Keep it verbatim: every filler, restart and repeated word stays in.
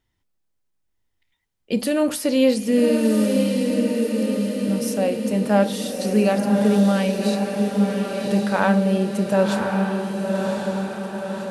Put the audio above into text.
E tu não gostarias de, não sei, tentares desligar-te um bocadinho mais da carne e tentares